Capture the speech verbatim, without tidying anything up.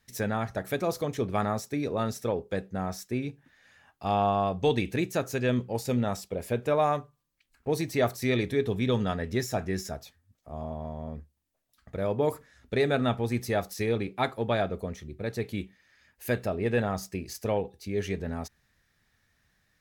cenách, tak Vettel skončil dvanásty, Lance Stroll pätnásty. A body tridsaťsedem osemnásť pre Vettela. Pozícia v cieli, tu je to vyrovnané desať desať pre oboch. Priemerná pozícia v cieli, ak obaja dokončili preteky. Vettel jedenásty, Stroll tiež jedenásty.